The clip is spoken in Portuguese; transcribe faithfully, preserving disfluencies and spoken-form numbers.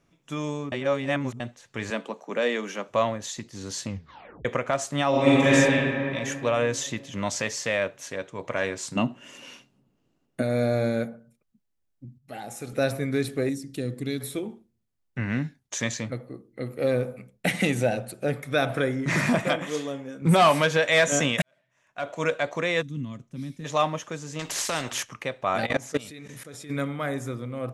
aí iremos, por exemplo, a Coreia, o Japão, esses sítios assim. Eu por acaso tinha algum interesse em, em explorar esses sítios. Não sei se é, se é a tua praia, se não. Ah, pá, acertaste em dois países, que é a Coreia do Sul. Uhum, sim, sim. a Co- a- a- exato, a que dá para ir tranquilamente. Não, mas é assim, Ah, a Core- a Coreia do Norte também tens lá umas coisas interessantes, porque é pá, é não, assim. fascina- fascina-me mais a do norte.